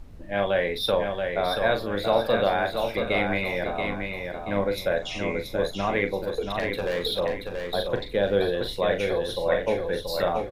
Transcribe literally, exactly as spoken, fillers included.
L A. So, L A. Uh, so as a result uh, of that, result she of gave that, me uh, gave me uh, notice that she was not able to attend today. So I put together this slideshow. So I hope it's. Uh,